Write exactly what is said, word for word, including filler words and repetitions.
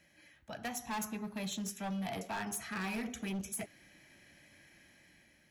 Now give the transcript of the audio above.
But this past paper questions from the Advanced Higher twenty sixteen